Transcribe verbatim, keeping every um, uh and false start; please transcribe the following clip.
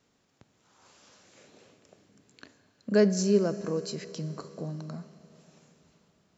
годзилла против кинг конга